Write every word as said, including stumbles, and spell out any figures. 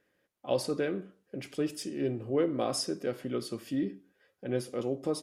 Außerdem entspricht sie in hohem Maße der Philosophie eines Europas